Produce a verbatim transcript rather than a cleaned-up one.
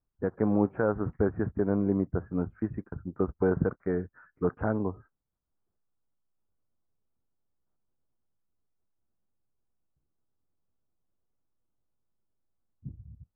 ya que muchas especies tienen limitaciones físicas, entonces puede ser que los changos.